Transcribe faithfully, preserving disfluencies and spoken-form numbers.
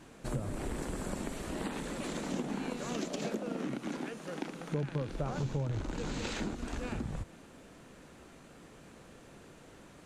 GoPro, stop recording.